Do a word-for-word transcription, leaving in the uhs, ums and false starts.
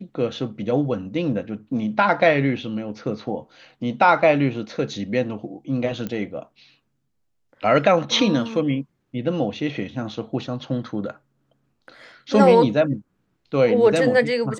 这个是比较稳定的，就你大概率是没有测错，你大概率是测几遍都应该是这个。而杠 T 呢，说哦，明你的某些选项是互相冲突的，说那我明你在对你我在某些，真的这个不